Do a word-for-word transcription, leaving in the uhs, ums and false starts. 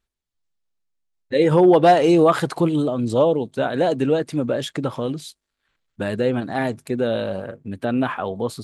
تلاقيه هو بقى ايه واخد كل الانظار وبتاع. لا دلوقتي ما بقاش كده خالص، بقى دايما قاعد كده متنح او باصص